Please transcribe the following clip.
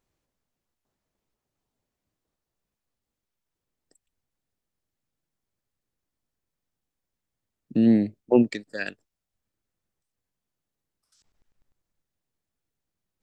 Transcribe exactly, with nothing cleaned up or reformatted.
امم ممكن فعلا.